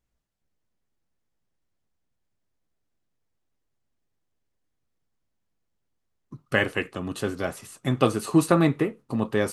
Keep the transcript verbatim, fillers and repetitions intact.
Perfecto, muchas gracias. Entonces, justamente, como te das